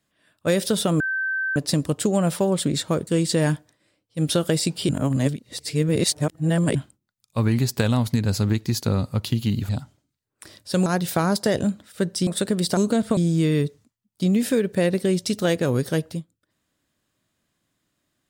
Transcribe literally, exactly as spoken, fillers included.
Og eftersom at temperaturen er forholdsvis høj grise er, jamen så risikerer hun at nærmere. Og hvilke staldafsnit er så vigtigst at, at kigge i her? Så må i farestallen, fordi så kan vi starte udgangspunkt i øh, de nyfødte pattegrise, de drikker jo ikke rigtigt.